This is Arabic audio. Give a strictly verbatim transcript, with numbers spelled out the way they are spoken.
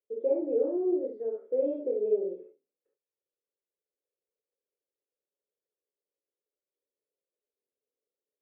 كان بيقوم بشخصية الليمبي.